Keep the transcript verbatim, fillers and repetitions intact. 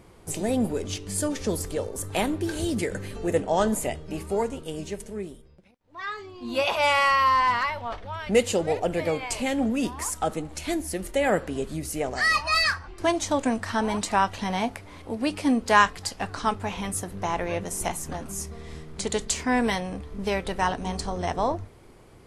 language, social skills, and behavior with an onset before the age of three. Yeah, I want one. Mitchell will undergo ten weeks of intensive therapy at U C L A. When children come into our clinic, we conduct a comprehensive battery of assessments to determine their developmental level.